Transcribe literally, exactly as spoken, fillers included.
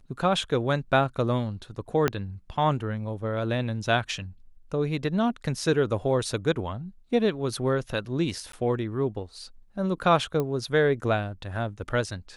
Lukashka went back alone to the cordon, pondering over Olenin's action. Though he did not consider the horse a good one, yet it was worth at least forty rubles, and Lukashka was very glad to have the present.